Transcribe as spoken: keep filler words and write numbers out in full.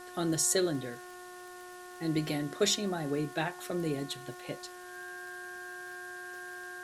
on the cylinder and began pushing my way back from the edge of the pit.